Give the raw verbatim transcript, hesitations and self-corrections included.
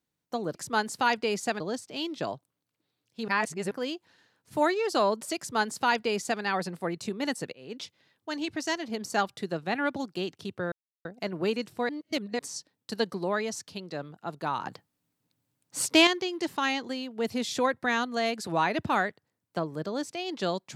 The six months, five days, seven list angel. He was physically four years old, six months, five days, seven hours, and forty-two minutes of age when he presented himself to the venerable gatekeeper and waited for admittance to the glorious kingdom of God. Standing defiantly with his short brown legs wide apart, the littlest angel